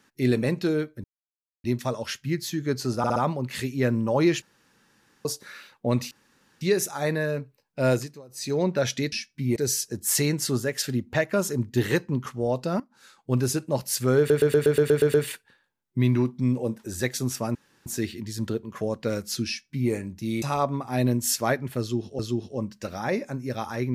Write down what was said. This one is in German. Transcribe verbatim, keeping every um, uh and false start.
Elemente, in dem Fall auch Spielzüge zusammen und kreieren neue Spiele. Und hier ist eine äh, Situation, da steht Spiel das zehn zu sechs für die Packers im dritten Quarter und es sind noch zwölf Minuten und sechsundzwanzig in diesem dritten Quarter zu spielen. Die haben einen zweiten Versuch, Versuch und drei an ihrer eigenen